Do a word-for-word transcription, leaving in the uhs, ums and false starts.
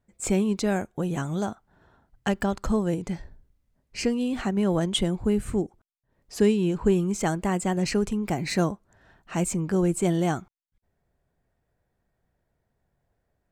前一阵儿我阳了 I got COVID， 声音还没有完全恢复，所以会影响大家的收听感受，还请各位见谅。